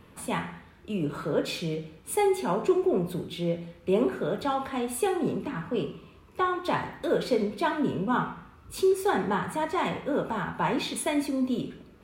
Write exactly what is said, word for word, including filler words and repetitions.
下，与河池、三桥中共组织联合召开乡民大会，刀斩恶绅张灵旺，清算马家寨恶霸白氏三兄弟